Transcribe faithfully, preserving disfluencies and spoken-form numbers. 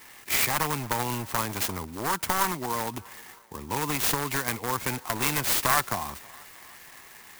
Shadow and Bone finds us in a war-torn world where lowly soldier and orphan Alina Starkov